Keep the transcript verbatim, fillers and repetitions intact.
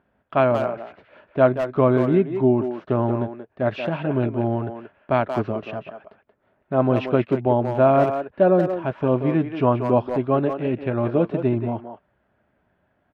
قرار است در گالری گوردستون در شهر ملبورن برگزار شود. نمایشگاهی که بامزر در آن تصاویر جانباختگان اعتراضات دیما